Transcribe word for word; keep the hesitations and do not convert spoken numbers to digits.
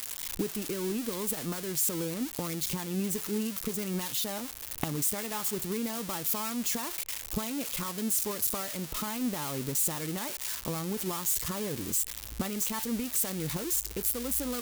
with the Illegals at Mother's Saloon, Orange County Music League presenting that show. And we started off with Reno by Farm Truck, playing at Calvin's Sports Bar in Pine Valley this Saturday night, along with Lost Coyotes. My name's Catherine Beeks. I'm your host. It's the Listen Local